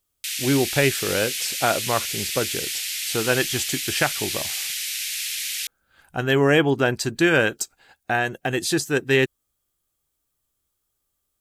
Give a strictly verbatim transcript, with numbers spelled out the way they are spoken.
we will pay for it out of marketing's budget. So then it just took the shackles off. And they were able then to do it. And, and it's just that they